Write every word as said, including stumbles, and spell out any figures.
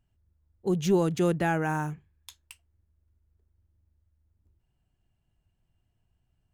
Ojú ọjọ́ dára.